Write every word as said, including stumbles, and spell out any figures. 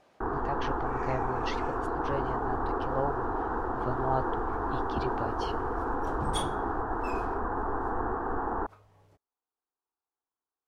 Мы также помогаем улучшить водоснабжение на Токелау, Вануату и Кирибати.